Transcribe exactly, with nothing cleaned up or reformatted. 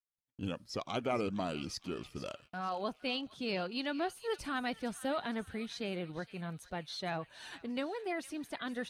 You know, so I gotta admire your skills for that. Oh, well, thank you. You know, most of the time I feel so unappreciated working on Spud's show. No one there seems to understand